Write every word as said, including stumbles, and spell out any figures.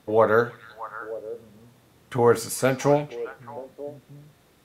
water towards the central